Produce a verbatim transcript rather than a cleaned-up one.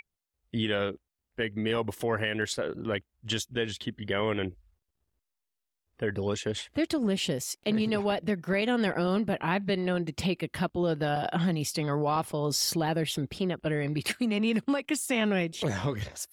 eat a big meal beforehand or so, like just they just keep you going, and they're delicious. They're delicious. And you know what? They're great on their own, but I've been known to take a couple of the Honey Stinger waffles, slather some peanut butter in between, and eat them like a sandwich. Oh, yes.